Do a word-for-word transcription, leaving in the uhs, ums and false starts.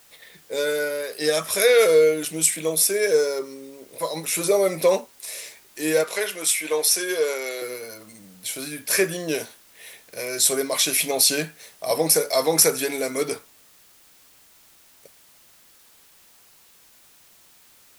Heu et après, heu, je me suis lancé, hem, enfin, je faisais en même temps et après je me suis lancé, hem, je faisais du trading, heu, sur les marchés financiers avant que ça avant que ça devienne la mode.